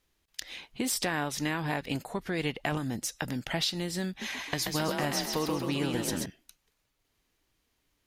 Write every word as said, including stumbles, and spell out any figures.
His styles now have incorporated elements of Impressionism as, as well, well as, as photorealism.